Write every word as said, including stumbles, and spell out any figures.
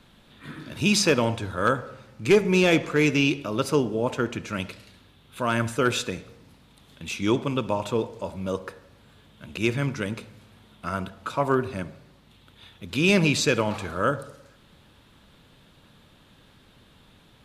And he said unto her, Give me, I pray thee, a little water to drink, for I am thirsty. And she opened a bottle of milk, and gave him drink, and covered him. Again he said unto her,